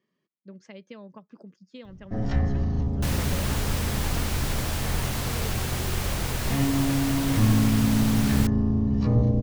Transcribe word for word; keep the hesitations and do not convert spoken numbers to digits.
Donc ça a été encore plus compliqué en termes de sanction.